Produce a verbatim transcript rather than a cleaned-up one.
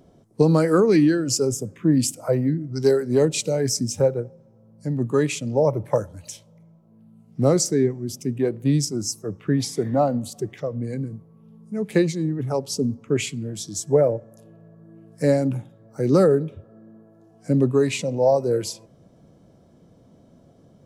Well, in my early years as a priest, I the, the Archdiocese had an immigration law department. Mostly it was to get visas for priests and nuns to come in, and you know, occasionally you would help some parishioners as well. And I learned immigration law, there's